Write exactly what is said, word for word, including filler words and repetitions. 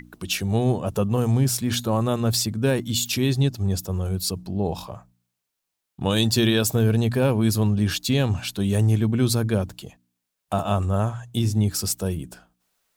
Почему от одной мысли, что она навсегда исчезнет, мне становится плохо? Мой интерес наверняка вызван лишь тем, что я не люблю загадки, а она из них состоит.